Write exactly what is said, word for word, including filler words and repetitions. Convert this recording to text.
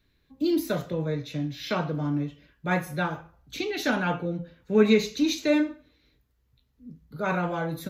Իմ սրտով էլ չեն շատ բաներ, բայց դա չի նշանակում, որ ես ճիշտ եմ կառավարություն